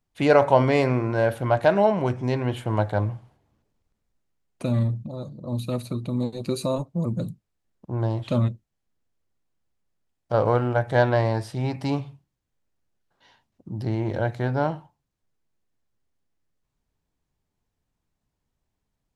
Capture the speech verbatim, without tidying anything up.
في رقمين في مكانهم واتنين مش في مكانهم. تمام، أو سالب تلتمية وتسعة وأربعين. ماشي. تمام. اقول لك انا يا سيدي، دقيقة كده.